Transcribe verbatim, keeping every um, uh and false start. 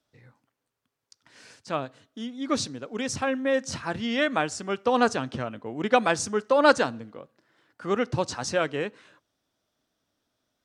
자, 이, 이것입니다. 우리 삶의 자리에 말씀을 떠나지 않게 하는 것, 우리가 말씀을 떠나지 않는 것, 그거를 더 자세하게